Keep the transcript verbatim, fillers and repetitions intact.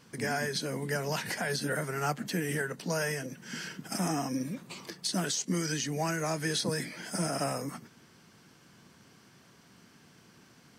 The guys, uh, we got a lot of guys that are having an opportunity here to play, and um, it's not as smooth as you want it, obviously. Uh,